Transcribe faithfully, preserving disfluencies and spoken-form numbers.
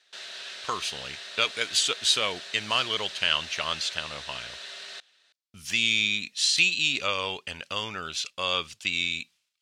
personally. So, so in my little town, Johnstown, Ohio, the C E O and owners of the